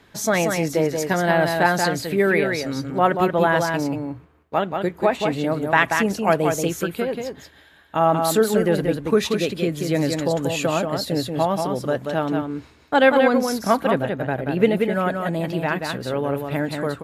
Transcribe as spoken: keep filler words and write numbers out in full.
Science these days is coming at us fast and furious, and a lot of people asking a lot of good questions. You know, the vaccines, are they safe for kids? Um, certainly, there's a big push to get kids as young as twelve the shot as soon as possible, but um, not everyone's confident about it. Even if you're not an anti-vaxxer, there are a lot of parents who are